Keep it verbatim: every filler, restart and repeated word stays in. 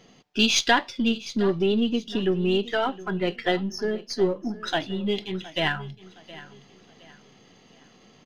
Die Stadt liegt nur wenige Kilometer von der Grenze zur Ukraine entfernt.